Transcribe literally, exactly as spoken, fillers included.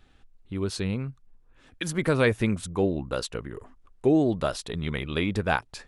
he was saying. "It's because I think's gold dust of you. Gold dust, and you may lay to that.